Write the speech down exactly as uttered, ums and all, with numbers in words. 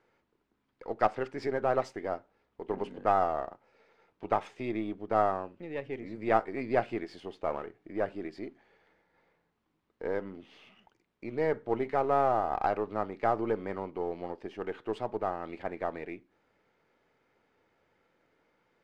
Ο καθρέφτης είναι τα ελαστικά. Ο τρόπος ναι. που τα, που τα φθείρει, που τα... Η διαχείριση. Η, δια, η διαχείριση, σωστά Μαρή. Η διαχείριση. Ε, είναι πολύ καλά αεροδυναμικά δουλεμένο το μονοθέσιο, εκτός από τα μηχανικά μέρη.